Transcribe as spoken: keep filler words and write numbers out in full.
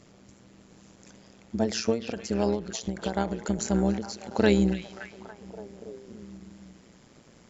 большой противолодочный корабль комсомолец украины